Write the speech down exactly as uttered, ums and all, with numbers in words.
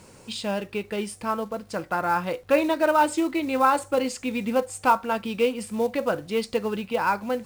शहर के कई स्थानों पर चलता रहा है। कई नगरवासियों के निवास पर इसकी विधिवत स्थापना की गई। इस मौके पर ज्येष्ठ गौरी के आगमन